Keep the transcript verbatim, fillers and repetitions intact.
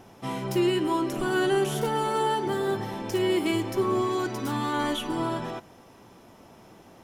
Tu montres le chemin, tu es toute ma joie.